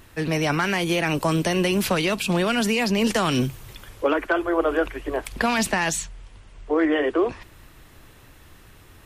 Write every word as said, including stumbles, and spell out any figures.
El Media Manager and Content de InfoJobs. Muy buenos días, Nilton. Hola, ¿qué tal? Muy buenos días, Cristina. ¿Cómo estás? Muy bien, ¿y tú?